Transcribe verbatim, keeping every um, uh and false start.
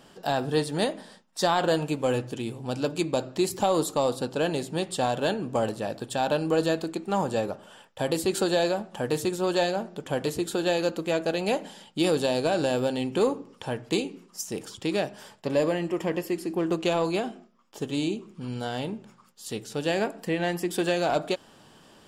Average में चार run की बढ़ोतरी हो, मतलब कि बत्तीस था उसका औसत रन, इसमें चार रन बढ़ जाए तो चार रन बढ़ जाए तो कितना हो जाएगा, छत्तीस हो जाएगा, छत्तीस हो जाएगा तो छत्तीस हो जाएगा तो क्या करेंगे, ये हो जाएगा इलेवन इंटू थर्टी सिक्स। ठीक है, तो eleven into thirty six equal to क्या हो गया, थ्री नाइन सिक्स हो जाएगा, थ्री नाइन सिक्स हो जाएगा। अब क्या